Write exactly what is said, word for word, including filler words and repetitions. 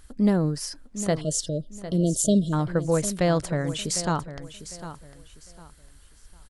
Nose, said Hester, and then somehow her voice failed her and she stopped.